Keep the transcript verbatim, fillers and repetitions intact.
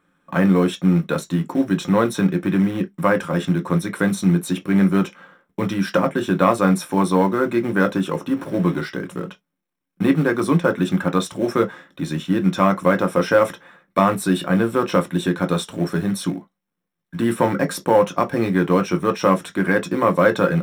einleuchten, dass die Covid neunzehn Epidemie weitreichende Konsequenzen mit sich bringen wird und die staatliche Daseinsvorsorge gegenwärtig auf die Probe gestellt wird. Neben der gesundheitlichen Katastrophe, die sich jeden Tag weiter verschärft, bahnt sich eine wirtschaftliche Katastrophe hinzu. Die vom Export abhängige deutsche Wirtschaft gerät immer weiter in